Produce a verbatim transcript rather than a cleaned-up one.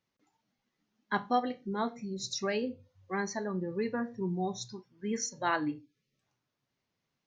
A public multi-use trail runs along the river through most of this valley.